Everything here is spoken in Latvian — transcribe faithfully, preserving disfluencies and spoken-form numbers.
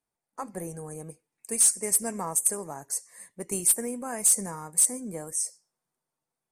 Apbrīnojami. Tu izskaties normāls cilvēks, bet īstenībā esi nāves eņģelis.